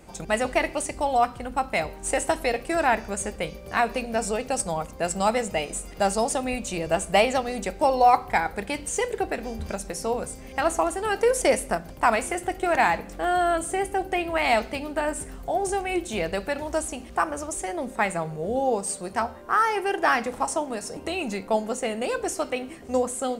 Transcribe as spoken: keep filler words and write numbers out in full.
Mas eu quero que você coloque no papel. Sexta-feira, que horário que você tem? Ah, eu tenho das oito às nove, das nove às dez, das onze ao meio-dia, das dez ao meio-dia. Coloca, porque sempre que eu pergunto para as pessoas, elas falam assim, não, eu tenho sexta. Tá, mas sexta que horário? Ah, sexta eu tenho, é, eu tenho das onze ao meio-dia. Daí eu pergunto assim, tá, mas você não faz almoço e tal? Ah, é verdade, eu faço almoço. Entende? Como você, nem a pessoa tem noção